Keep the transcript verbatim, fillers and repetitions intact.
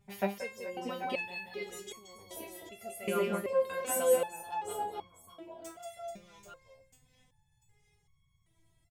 effectively when we get these tools because they all work on a cellular level.